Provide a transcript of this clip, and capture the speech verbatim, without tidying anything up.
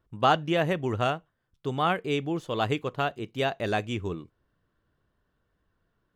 বাদ দিয়াহে বুঢ়া তোমাৰ এইবোৰ চলাহী কথা এতিয়া এলাগী হল